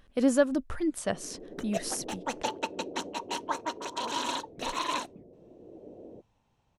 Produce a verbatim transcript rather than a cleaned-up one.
It is of the princess you speak.